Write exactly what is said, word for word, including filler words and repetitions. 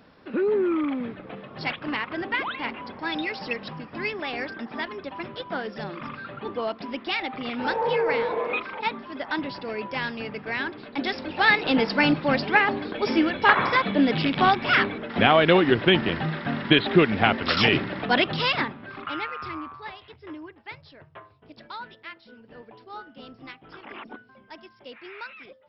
Check the map in the backpack to plan your search through three layers and seven different eco-zones. We'll go up to the canopy and monkey around. Head for the understory down near the ground, and just for fun, in this rainforest raft, we'll see what pops up in the treefall gap. Now I know what you're thinking. This couldn't happen to me. But it can. And every time you play, it's a new adventure. Catch all the action with over twelve games and activities, like Escaping Monkey,